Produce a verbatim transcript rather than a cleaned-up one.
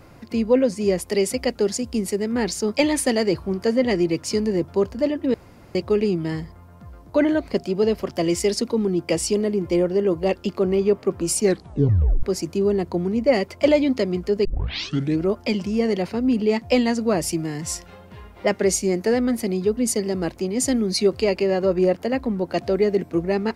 Los días trece, catorce y quince de marzo en la sala de juntas de la Dirección de Deporte de la Universidad de Colima, con el objetivo de fortalecer su comunicación al interior del hogar y con ello propiciar un positivo en la comunidad. El Ayuntamiento de Colima celebró el Día de la Familia en Las Guásimas. La presidenta de Manzanillo, Griselda Martínez, anunció que ha quedado abierta la convocatoria del programa